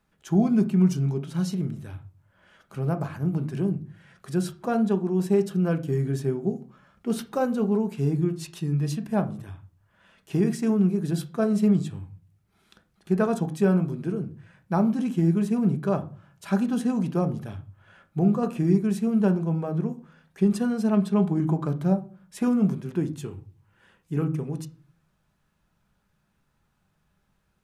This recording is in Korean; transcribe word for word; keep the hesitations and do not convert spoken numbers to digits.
좋은 느낌을 주는 것도 사실입니다. 그러나 많은 분들은 그저 습관적으로 새해 첫날 계획을 세우고 또 습관적으로 계획을 지키는 데 실패합니다. 계획 세우는 게 그저 습관인 셈이죠. 게다가 적지 않은 분들은 남들이 계획을 세우니까 자기도 세우기도 합니다. 뭔가 계획을 세운다는 것만으로 괜찮은 사람처럼 보일 것 같아 세우는 분들도 있죠. 이럴 경우